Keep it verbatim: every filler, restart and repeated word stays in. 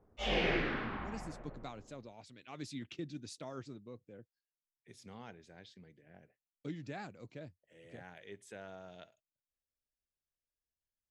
What is this book about? It sounds awesome. And obviously your kids are the stars of the book there. It's not. It's actually my dad. Oh, your dad. Okay. Yeah. Okay. It's uh,